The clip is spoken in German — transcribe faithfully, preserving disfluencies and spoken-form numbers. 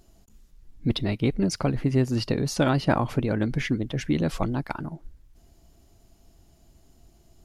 Mit dem Ergebnis qualifizierte sich der Österreicher auch für die Olympischen Winterspiele von Nagano.